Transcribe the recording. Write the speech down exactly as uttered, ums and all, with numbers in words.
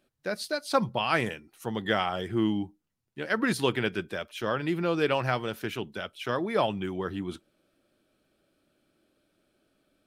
that's that's some buy-in from a guy who, you know, everybody's looking at the depth chart, and even though they don't have an official depth chart, we all knew where he was.